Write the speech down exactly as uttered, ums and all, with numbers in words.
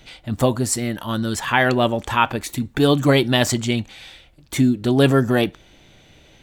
and focus in on those higher level topics to build great messaging, to deliver great